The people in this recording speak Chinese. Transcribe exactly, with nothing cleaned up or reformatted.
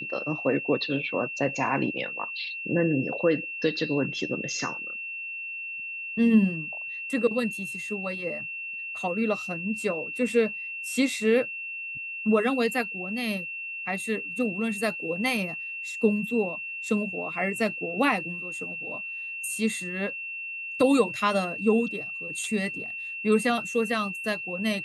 的回国，就是说在家里面嘛。那你会对这个问题怎么想呢？嗯，这个问题其实我也考虑了很久，就是其实我认为在国内还是就无论是在国内工作生活还是在国外工作生活，其实都有它的优点和缺点。比如像说像在国内